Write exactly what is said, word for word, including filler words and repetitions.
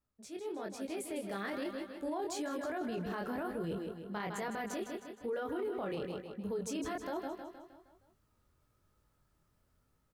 ମଝିରେ ମଝିରେ ସେ ଗାଁରେ ପୁଅ ଝିଅଙ୍କର ବିଭାଘର ହୁଏ, ବାଜା ବାଜେ, ହୁଳହୁଳି ପଡ଼େ, ଭୋଜି ଭାତ